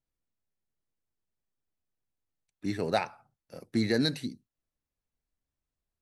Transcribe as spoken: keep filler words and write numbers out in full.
比手大，呃，比人的体，